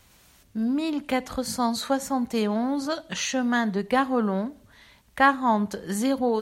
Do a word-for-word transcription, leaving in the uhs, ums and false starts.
mille quatre cent soixante et onze chemin de Garrelon, quarante, zéro